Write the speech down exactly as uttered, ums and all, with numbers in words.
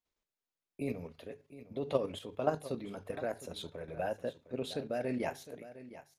Inoltre, dotò il suo palazzo di una terrazza sopraelevata per osservare gli astri.